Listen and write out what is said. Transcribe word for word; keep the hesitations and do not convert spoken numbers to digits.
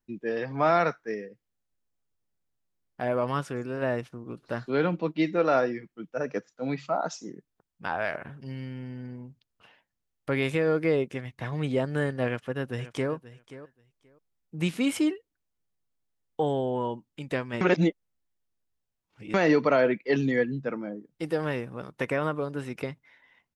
Es Marte. A ver, vamos a subirle la dificultad. Sube un poquito la dificultad, que esto está muy fácil. A ver. mm, porque es que veo que, que me estás humillando en la respuesta. Entonces, ¿qué? ¿Difícil o intermedio? Hombre, ni- Medio para ver el nivel intermedio. Intermedio. Bueno, te queda una pregunta, así que